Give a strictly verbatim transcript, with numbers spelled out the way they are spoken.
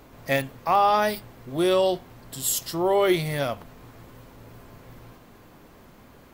and I will destroy him.